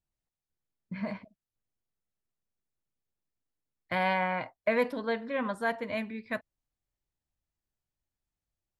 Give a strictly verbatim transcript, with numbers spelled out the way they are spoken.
Ee, evet olabilir ama zaten en büyük